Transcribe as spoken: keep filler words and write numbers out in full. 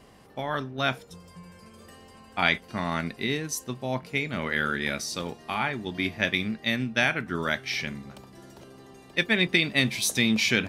far left icon is the volcano area, so I will be heading in that direction. If anything interesting should